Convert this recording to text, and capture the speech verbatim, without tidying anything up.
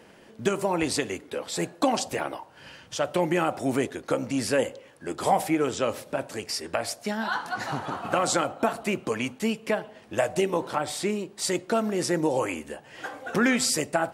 devant les électeurs. C'est consternant. Ça tombe bien à prouver que, comme disait le grand philosophe Patrick Sébastien, dans un parti politique, la démocratie, c'est comme les hémorroïdes. Plus c'est intense,